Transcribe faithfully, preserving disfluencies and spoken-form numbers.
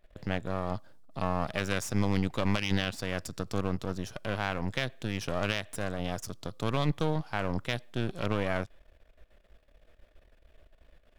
meg a, a, ezzel szemben mondjuk a Mariners-el játszott a Toronto, az is három kettő, és a Reds ellen játszott a Toronto, három kettő, a Royals